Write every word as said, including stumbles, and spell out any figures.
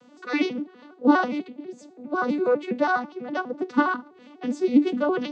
screen while you, while you go to your document up at the top. And so you can go in